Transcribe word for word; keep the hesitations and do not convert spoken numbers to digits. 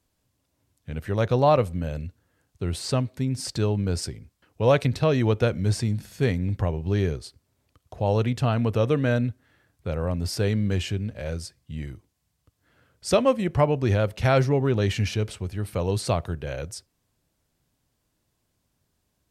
And if you're like a lot of men, there's something still missing. Well, I can tell you what that missing thing probably is. Quality time with other men that are on the same mission as you. Some of you probably have casual relationships with your fellow soccer dads.